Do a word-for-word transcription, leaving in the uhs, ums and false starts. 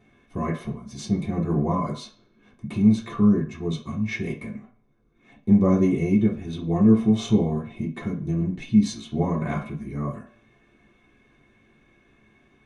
Frightful as this encounter was, the king's courage was unshaken, and by the aid of his wonderful sword he cut them in pieces one after the other.